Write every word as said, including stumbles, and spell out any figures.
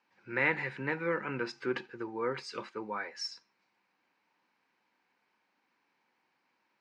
Men have never understood the words of the wise.